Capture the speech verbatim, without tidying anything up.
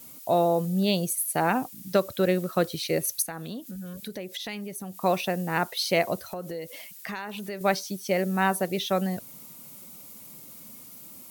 o miejsca, do których wychodzi się z psami. Mhm. Tutaj wszędzie są kosze na psie odchody. Każdy właściciel ma zawieszony